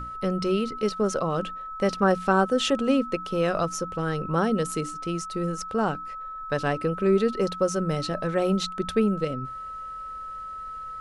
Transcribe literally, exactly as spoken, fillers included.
Indeed, it was odd that my father should leave the care of supplying my necessities to his clerk, but I concluded it was a matter arranged between them.